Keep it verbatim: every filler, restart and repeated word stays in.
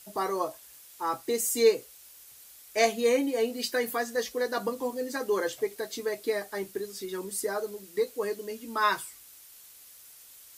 para a P C R N ainda está em fase da escolha da banca organizadora. A expectativa é que a empresa seja anunciada no decorrer do mês de março.